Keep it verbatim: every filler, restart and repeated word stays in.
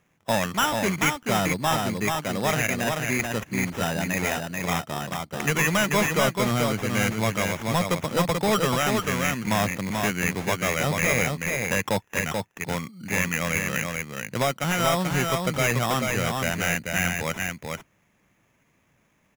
On. Mountain tikkailu, mountain tikkailu, varsinkin näissä viisitoista minsaa ja neljä ja neljä aikaa. Jotenkin mä en koskaan ottanut häntä sinne vakavasti. Mä oon jopa Gordon Ramsay mä oon ottanut siitä niinku vakavasti. Ei kokkina, kun Jamie Oliver. Ja vaikka hänellä on siis totta kai ihan ansioita ja näin pois.